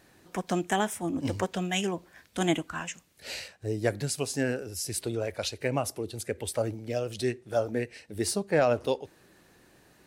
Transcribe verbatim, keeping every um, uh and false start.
po tom telefonu, to mm. po tom mailu, to nedokážu. Jak dnes vlastně si stojí lékař? Jaké má společenské postavení? Měl vždy velmi vysoké, ale to